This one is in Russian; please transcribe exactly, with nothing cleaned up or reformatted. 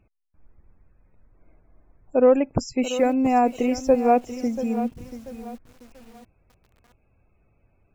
Ролик, посвященный А триста двадцать один.